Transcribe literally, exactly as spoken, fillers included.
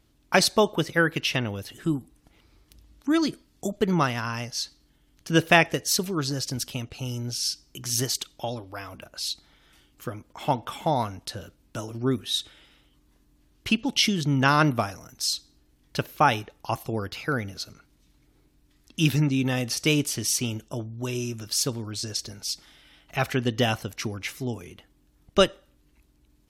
I spoke with Erica Chenoweth, who really opened my eyes to the fact that civil resistance campaigns exist all around us, from Hong Kong to Belarus. People choose nonviolence to fight authoritarianism. Even the United States has seen a wave of civil resistance after the death of George Floyd. But